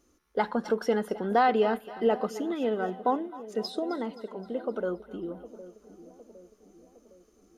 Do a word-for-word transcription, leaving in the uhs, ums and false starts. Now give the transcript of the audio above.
Las construcciones secundarias, la cocina y el galpón se suman a este complejo productivo.